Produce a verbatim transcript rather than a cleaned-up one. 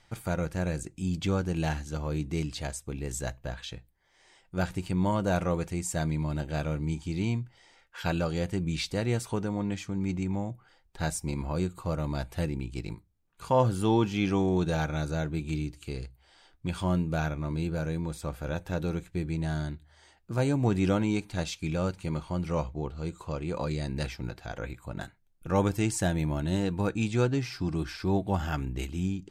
فراتر از ایجاد لحظه های دلچسب و لذت بخشه. وقتی که ما در رابطه صمیمانه قرار میگیریم خلاقیت بیشتری از خودمون نشون میدیم و تصمیم های کارآمدتری میگیریم. خواه زوجی رو در نظر بگیرید که میخوان برنامه‌ای برای مسافرت تدارک ببینن و یا مدیران یک تشکیلات که میخوان راهبردهای کاری آیندهشون رو طراحی کنن. رابطه صمیمانه با ایجاد شور و شوق و همدلی